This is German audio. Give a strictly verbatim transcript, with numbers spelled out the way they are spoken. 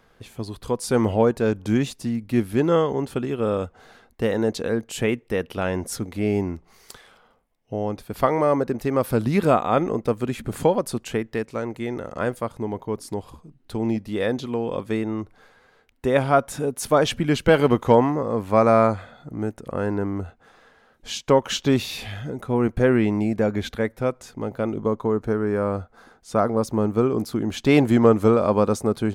Ich versuche trotzdem heute durch die Gewinner und Verlierer der N H L Trade Deadline zu gehen. Und wir fangen mal mit dem Thema Verlierer an. Und da würde ich, bevor wir zur Trade Deadline gehen, einfach nur mal kurz noch Tony DeAngelo erwähnen. Der hat zwei Spiele Sperre bekommen, weil er mit einem Stockstich Corey Perry niedergestreckt hat. Man kann über Corey Perry ja sagen, was man will und zu ihm stehen, wie man will, aber das ist natürlich